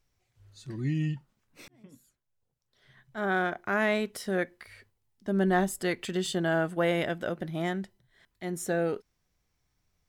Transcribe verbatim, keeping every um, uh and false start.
Sweet. Nice. Uh, I took the monastic tradition of Way of the Open Hand. And so